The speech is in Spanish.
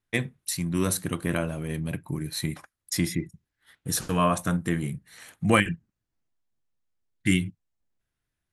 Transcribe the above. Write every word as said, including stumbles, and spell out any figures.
Eh, Sin dudas creo que era la B de Mercurio, sí. Sí, sí. Eso va bastante bien. Bueno, sí.